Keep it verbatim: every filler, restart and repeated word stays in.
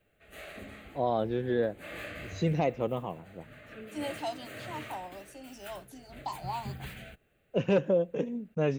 哦，就是心态调整好了是吧？心态调整太好了，现在觉得我自己都摆烂了。那